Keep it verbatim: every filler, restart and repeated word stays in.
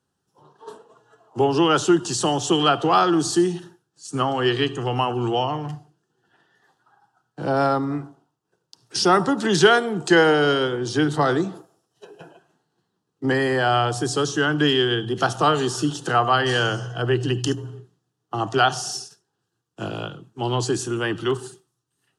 Bonjour à ceux qui sont sur la toile aussi. Sinon, Éric va m'en vouloir. Euh, je suis un peu plus jeune que Gilles Farley. Mais euh, c'est ça, je suis un des, des pasteurs ici qui travaille euh, avec l'équipe en place. Euh, mon nom, c'est Sylvain Plouffe.